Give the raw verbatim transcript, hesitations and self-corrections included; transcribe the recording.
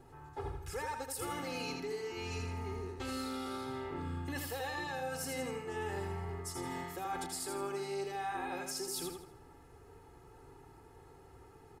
Grab a twenty days and a thousand nights. Thought you'd sort it out since we